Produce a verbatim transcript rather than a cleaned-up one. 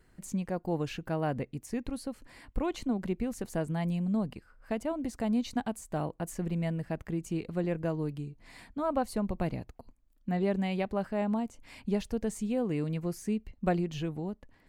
никакого шоколада и цитрусов прочно укрепился в сознании многих, хотя он бесконечно отстал от современных открытий в аллергологии. Но обо всем по порядку. Наверное, я плохая мать. Я что-то съела, и у него сыпь, болит живот.